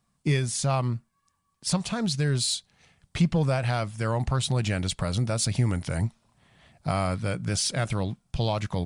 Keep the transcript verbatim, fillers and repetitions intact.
is um, sometimes there's people that have their own personal agendas present. That's a human thing. Uh, the, this anthropological